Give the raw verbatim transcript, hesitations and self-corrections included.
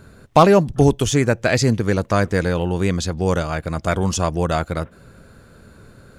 Paljon on puhuttu siitä, että esiintyvillä taiteilijoilla on ollut viimeisen vuoden aikana tai runsaan vuoden aikana